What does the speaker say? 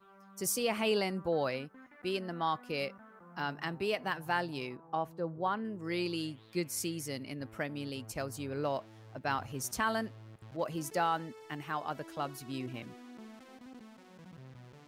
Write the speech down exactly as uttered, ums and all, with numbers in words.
To see a Halen boy be in the market um, and be at that value after one really good season in the Premier League tells you a lot about his talent, what he's done, and how other clubs view him.